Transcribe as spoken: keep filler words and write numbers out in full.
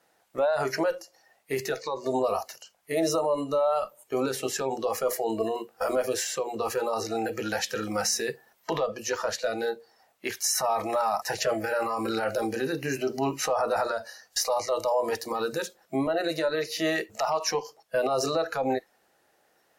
və hökumət ehtiyatlı addımlar atır. Eyni zamanda Dövlət Sosial Müdafiə Fondunun Əmək və Sosial Müdafiə Nazirliyinə birləşdirilməsi, bu da büdcə xərclərinin ixtisarına təkan verən amillərdən biridir. Düzdür, bu sahədə hələ islahatlar davam etməlidir. Mənə elə gəlir ki, daha çox Nazirlər Kabineti